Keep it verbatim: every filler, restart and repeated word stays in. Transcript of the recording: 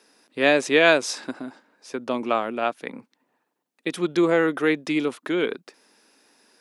Yes, yes, said Danglars, laughing. It would do her a great deal of good.